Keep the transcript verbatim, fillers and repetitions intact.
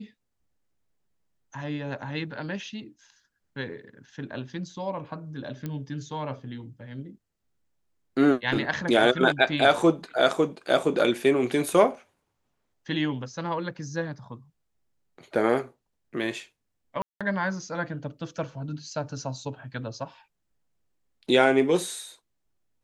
هي هيبقى ماشي في في ال ألفين سعره لحد ال ألفين ومئتين سعره في اليوم، فاهمني؟ امم يعني اخرك يعني انا أ- ألفين ومئتين اخد اخد اخد ألفين ومئتين سعر. في اليوم، بس انا هقول لك ازاي هتاخدها. تمام، ماشي. اول حاجه انا عايز اسالك، انت بتفطر في حدود الساعه تسعة الصبح كده صح؟ يعني بص،